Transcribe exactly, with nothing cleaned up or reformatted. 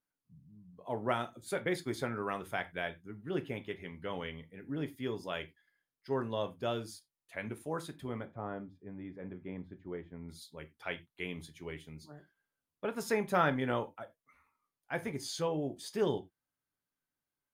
around, basically centered around the fact that they really can't get him going. And it really feels like Jordan Love does tend to force it to him at times in these end of game situations, like tight game situations. Right. But at the same time, you know, I, I think it's so still